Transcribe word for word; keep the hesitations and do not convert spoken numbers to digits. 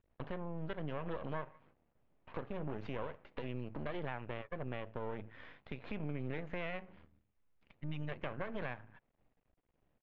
thêm rất là nhiều năng lượng đúng không? Còn khi mà buổi chiều ấy, tại vì mình cũng đã đi làm về rất là mệt rồi, thì khi mà mình lên xe ấy, thì mình lại cảm giác như là